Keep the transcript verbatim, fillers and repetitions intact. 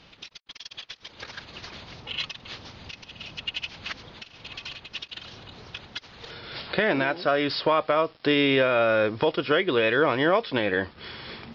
Okay, and that's how you swap out the uh, voltage regulator on your alternator.